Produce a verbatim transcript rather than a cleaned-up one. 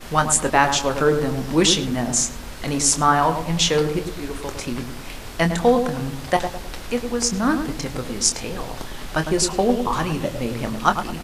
Once the bachelor heard them wishing this, and he smiled and showed his beautiful teeth, and told them that it was not the tip of his tail, but his whole body that made him lucky.